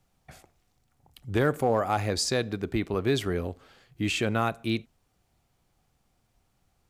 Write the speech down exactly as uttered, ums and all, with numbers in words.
Therefore I have said to the people of Israel, you shall not eat